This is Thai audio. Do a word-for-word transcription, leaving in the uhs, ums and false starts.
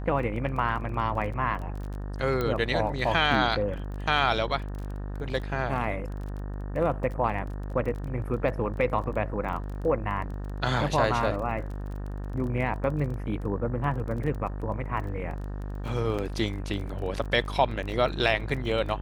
จอเดี๋ยวนี้มันมามันมาไวมากอ่ะเออเดี๋ยวนี้มันมีห้าห้าแล้วป่ะขึ้นเลขห้าใช่แล้วแบบแต่ก่อนอ่ะกว่าจะหนึ่งศูนย์แปดศูนย์ไปสองศูนย์แปดศูนย์อ่ะโคตรนานแล้วพอมาแบบว่ายุคนี้แป๊บนึงสี่ศูนย์แป๊บนึงห้าศูนย์มันรู้สึกปรับตัวไม่ทันเลยอ่ะเออจริงๆโอ้โหสเปคคอมเดี๋ยวนี้ก็แรงขึ้นเยอะเนาะ